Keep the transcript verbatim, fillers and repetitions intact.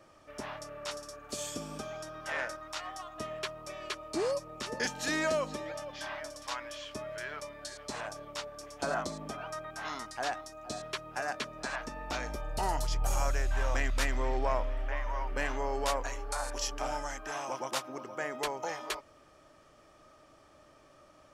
It's Gio. Hala, hala, hala, hala. What you call that deal? Bang, bang, roll walk. Bang, roll walk. What you doing right there? Walk, walk with the bang roll.